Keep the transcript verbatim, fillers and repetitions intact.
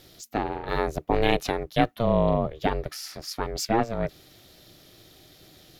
Заполняете анкету, Яндекс с вами связывает.